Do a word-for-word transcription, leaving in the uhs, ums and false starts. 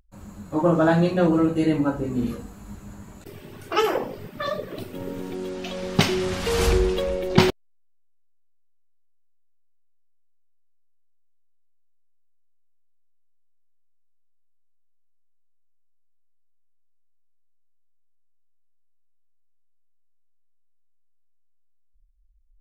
ඔයගොල්ලෝ බලන් ඉන්න ඔයගොල්ලෝ තේරෙන්නේ මොකක්ද වෙන්නේ කියලා.